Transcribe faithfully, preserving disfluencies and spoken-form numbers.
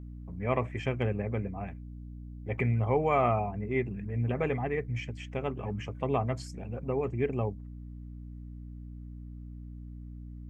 يعرف يشغل اللعيبه اللي معاه. لكن هو يعني ايه، لان اللعيبه اللي معاه ديت مش هتشتغل او مش هتطلع نفس الاداء دوت غير لو